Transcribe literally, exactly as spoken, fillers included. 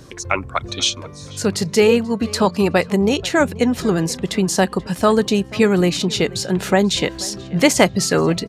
and practitioners. So today we'll be talking about the nature of influence between psychopathology, peer relationships and friendships. This episode